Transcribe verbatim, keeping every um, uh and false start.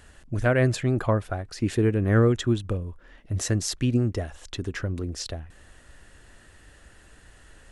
Without answering Carfax, he fitted an arrow to his bow and sent speeding death to the trembling stag.